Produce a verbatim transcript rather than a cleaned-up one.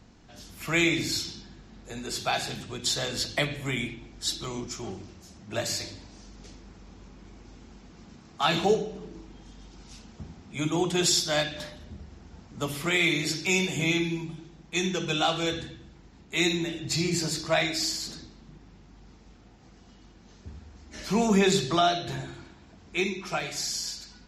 phrase in this passage which says every spiritual blessing. I hope you notice that the phrase in Him, in the Beloved, in Jesus Christ, through His blood, in Christ,